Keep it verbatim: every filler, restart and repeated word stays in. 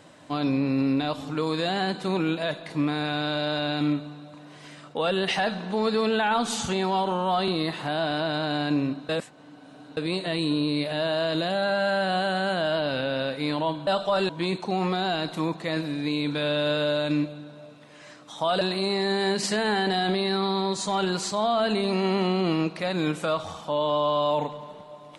والنخل ذات الأكمام والحب ذو العصف والريحان فبأي آلاء رب قلبكما تكذبان خلق الإنسان من صلصال كالفخار